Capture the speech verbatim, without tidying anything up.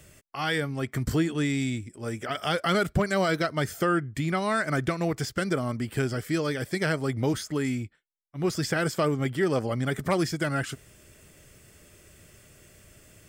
I am like completely like I, I'm at a point now where I got my third dinar and I don't know what to spend it on because I feel like I think I have like mostly I'm mostly satisfied with my gear level. I mean, I could probably sit down and actually